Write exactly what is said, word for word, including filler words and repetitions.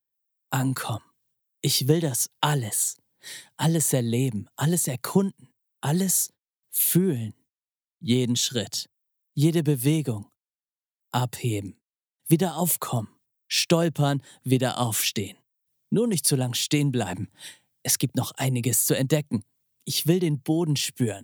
ankommen. Ich will das alles. Alles erleben, alles erkunden, alles fühlen. Jeden Schritt, jede Bewegung. Abheben, wieder aufkommen, stolpern, wieder aufstehen. Nur nicht zu lang stehen bleiben. Es gibt noch einiges zu entdecken. Ich will den Boden spüren,